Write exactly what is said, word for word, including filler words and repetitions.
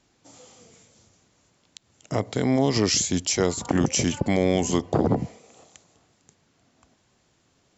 а ты можешь сейчас включить музыку